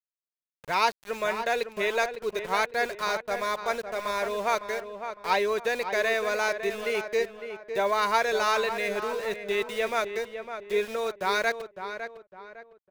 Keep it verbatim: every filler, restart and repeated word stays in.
राष्ट्रमंडल खेलक उद्घाटन आ समापन समारोहक आयोजन करयवला दिल्लीक जवाहर लाल नेहरू स्टेडियमक जीर्णोद्धारक